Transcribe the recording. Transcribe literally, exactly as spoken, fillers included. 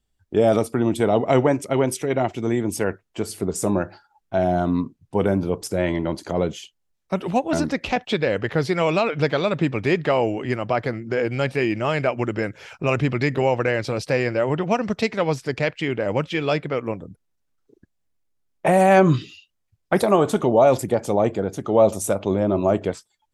Yeah, that's pretty much it. I, I went I went straight after the Leaving Cert just for the summer, um, but ended up staying and going to college. And what was um, it that kept you there? Because, you know, a lot of like a lot of people did go, you know, back in, the, in nineteen eighty-nine, that would have been a lot of people did go over there and sort of stay in there. What, what in particular was it that kept you there? What did you like about London? Um, I don't know. It took a while to get to like it. It took a while to settle in and like it.